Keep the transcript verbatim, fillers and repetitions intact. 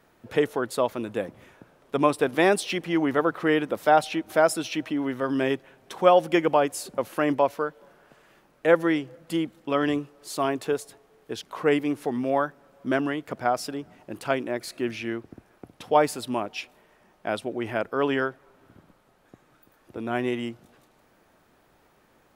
pay for itself in a day. The most advanced G P U we've ever created, the fast G fastest G P U we've ever made, twelve gigabytes of frame buffer. Every deep learning scientist is craving for more memory capacity, and Titan X gives you twice as much as what we had earlier. The nine eighty